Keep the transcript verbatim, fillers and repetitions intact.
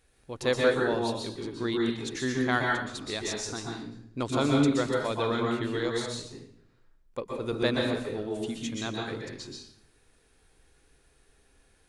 Whatever it was, it was agreed that his true character must be ascertained, not only to gratify their own curiosity, but for the benefit of all future navigators.